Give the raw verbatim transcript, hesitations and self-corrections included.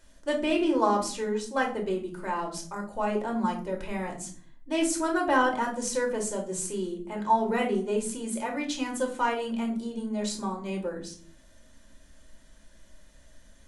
The baby lobsters, like the baby crabs, are quite unlike their parents. They swim about at the surface of the sea, and already they seize every chance of fighting and eating their small neighbors.